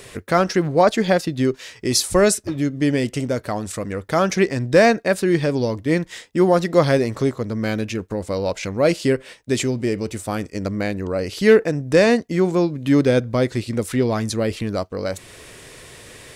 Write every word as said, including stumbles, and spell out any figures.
your country, what you have to do is first you be making the account from your country, and then after you have logged in, you want to go ahead and click on the manage your profile option right here that you will be able to find in the menu right here, and then you will do that by clicking the three lines right here in the upper left.